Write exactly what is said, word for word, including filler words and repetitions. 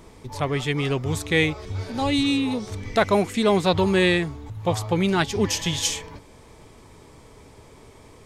Całej ziemi lubuskiej. No i taką chwilą zadumy powspominać, uczcić